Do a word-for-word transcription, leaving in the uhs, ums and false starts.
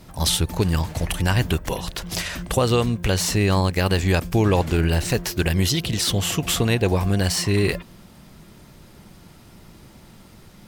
en se cognant contre une arête de porte. Trois hommes placés en garde à vue à Pau lors de la fête de la musique, ils sont soupçonnés d'avoir menacé